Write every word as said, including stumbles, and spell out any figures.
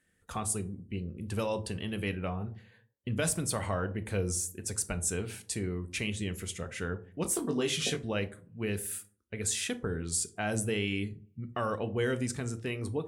constantly being developed and innovated on. Investments are hard because it's expensive to change the infrastructure. What's the relationship like with, I guess, shippers as they are aware of these kinds of things? What